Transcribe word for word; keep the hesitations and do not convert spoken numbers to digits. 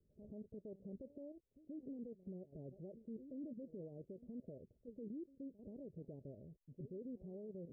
Comfortable temperature? Sleep Number smart beds let you individualize your comfort, so you sleep better together. J D Power will